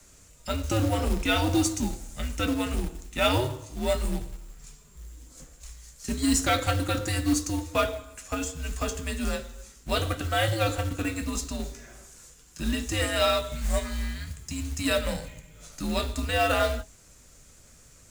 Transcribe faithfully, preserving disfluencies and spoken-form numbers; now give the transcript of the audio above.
अंतर्वन हो, क्या हो दोस्तों, अंतर्वन हो, क्या हो, वन हो। चलिए इसका खंड करते हैं दोस्तों। पार्ट फर्स्ट फर्स्ट में जो है वन बटा नाइन का खंड करेंगे दोस्तों। तो लेते हैं आप हम तीन तिया नौ, तो वन तो नहीं आ रहा,